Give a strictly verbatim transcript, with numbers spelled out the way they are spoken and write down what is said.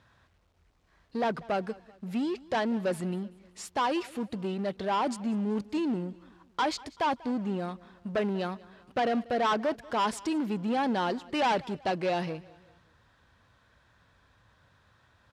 ਲਗਭਗ ਵੀਹ ਟਨ ਵਜ਼ਨੀ ਸਤਾਈ ਫੁੱਟ ਦੀ ਨਟਰਾਜ ਦੀ ਮੂਰਤੀ ਨੂੰ ਅਸ਼ਟ-ਧਾਤੂ ਦੀਆਂ ਬਣੀਆਂ ਪਰੰਪਰਾਗਤ ਕਾਸਟਿੰਗ ਵਿਧੀਆਂ ਨਾਲ ਤਿਆਰ ਕੀਤਾ ਗਿਆ ਹੈ।